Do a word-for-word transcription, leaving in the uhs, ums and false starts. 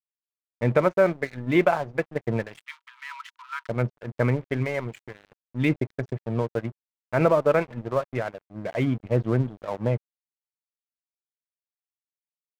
أنت مثلًا ب ليه بقى هاثبت لك إن العشرين في المِيّة مش كلّها كمان التمانين في المِيّة مش ليه تكتشف النقطة دي؟ أنا باقدر أنقل دلوقتي على ال أي جهاز Windows أو Mac.